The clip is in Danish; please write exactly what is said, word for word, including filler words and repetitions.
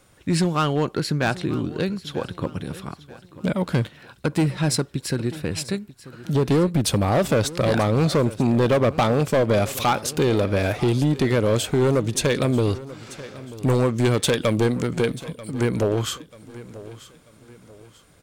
Ligesom rende rundt og se mærkeligt ud, ikke? Jeg tror, det kommer derfra. Ja, okay. Og det har så bidt sig lidt fast, ikke? Ja, det er jo bidt så meget fast. Der er ja. jo mange, som netop er bange for at være frelste eller være hellige. Det kan du også høre, når vi taler med nogle, vi har talt om, hvem, hvem, hvem vores